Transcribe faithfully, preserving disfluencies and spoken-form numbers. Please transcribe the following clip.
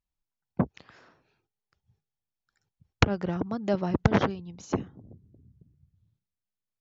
Программа «Давай поженимся».